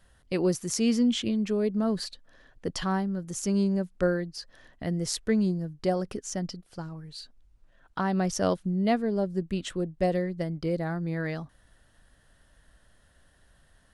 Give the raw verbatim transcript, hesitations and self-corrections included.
It was the season she enjoyed most, the time of the singing of birds and the springing of delicate-scented flowers. I myself never loved the beechwood better than did our Muriel.